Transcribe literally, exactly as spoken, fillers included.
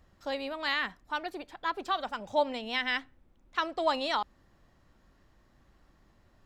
เคยมีบ้างไหมความรับผิดชอบจากสังคมอย่างเงี้ยฮะทำตัวอย่างนี้เหรอ